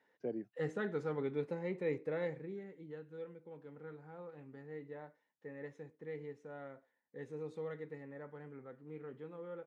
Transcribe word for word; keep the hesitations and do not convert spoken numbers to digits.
serio. Exacto, o sea, porque tú estás ahí, te distraes, ríes y ya te duermes como que más relajado en vez de ya tener ese estrés y esa, esa zozobra que te genera, por ejemplo, el Black Mirror. Yo no veo la-